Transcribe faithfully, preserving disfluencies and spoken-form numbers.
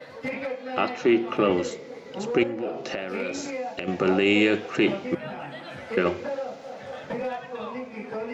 Archery Close, Springwood Terrace, and Berlayer Creek.